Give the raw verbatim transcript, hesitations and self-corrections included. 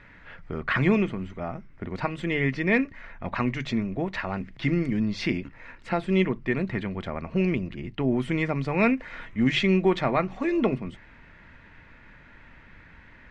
그 강현우 선수가, 그리고 삼 순위 엘지는 광주진흥고 자완 김윤식, 사 순위 롯데는 대전고 자완 홍민기, 또 오 순위 삼성은 유신고 자완 허윤동 선수.